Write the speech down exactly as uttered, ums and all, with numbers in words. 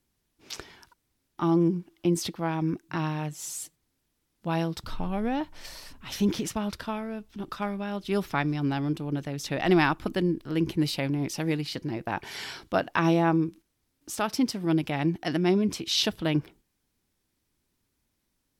on Instagram as Wild Cara. I think it's Wild Cara, not Cara Wild. You'll find me on there under one of those two. Anyway, I'll put the link in the show notes. I really should know that. But I am starting to run again. At the moment, it's shuffling.